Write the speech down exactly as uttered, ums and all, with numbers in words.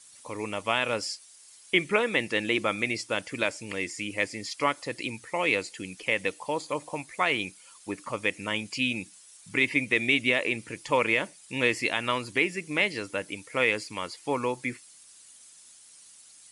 coronavirus. Employment and Labour Minister Thulas Nxesi has instructed employers to incur the cost of complying with COVID nineteen. Briefing the media in Pretoria, Nxesi announced basic measures that employers must follow before